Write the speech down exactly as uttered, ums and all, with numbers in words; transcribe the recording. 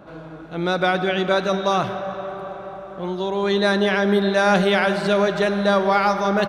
أما بعد عباد الله، انظروا إلى نعم الله عز وجل وعظمته